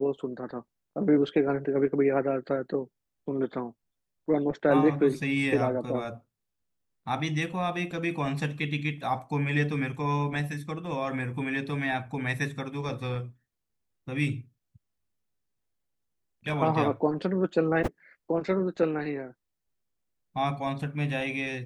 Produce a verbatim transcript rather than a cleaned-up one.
वो सुनता था। अभी उसके गाने कभी कभी याद आता है तो सुन लेता हूँ, पूरा हाँ वो नॉस्टैल्जिक तो फील सही है फील आ आपका जाता है। बात। अभी देखो, अभी कभी कॉन्सर्ट की टिकट आपको मिले तो मेरे को मैसेज कर दो, और मेरे को मिले तो मैं आपको मैसेज कर दूंगा तो तभी। क्या हाँ बोलते हैं हाँ, आप? कॉन्सर्ट में तो चलना ही, कॉन्सर्ट में तो चलना ही है। हाँ कॉन्सर्ट में जाएंगे।